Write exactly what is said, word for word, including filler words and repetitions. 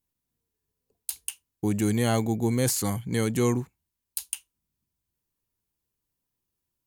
Òjò ní agogo mẹ́sàn-án ní ọjọ́rú.